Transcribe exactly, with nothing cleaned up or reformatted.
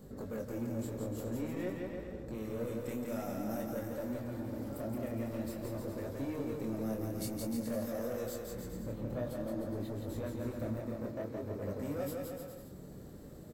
El cooperativismo se consolide, que hoy tenga más de también familias que hacen el sistema cooperativo, que tenga más de veinticinco mil trabajadores registrados en la Seguridad Social directamente por parte de cooperativas.